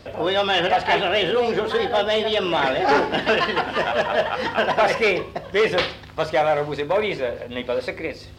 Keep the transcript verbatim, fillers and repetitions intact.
Oui, non, mais parce que j'ai raison, je ne suis pas bien mal. Parce que, vezi, parce que la răbuse Boris, nu-i pe de secret.